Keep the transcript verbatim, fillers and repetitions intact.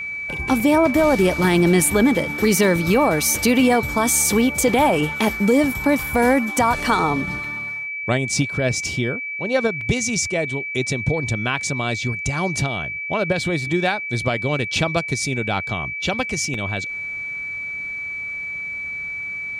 Availability at Langham is limited. Reserve your Studio Plus suite today at live preferred dot com. Ryan Seacrest here. When you have a busy schedule, it's important to maximize your downtime. One of the best ways to do that is by going to Chumba Casino dot com. Chumba Casino has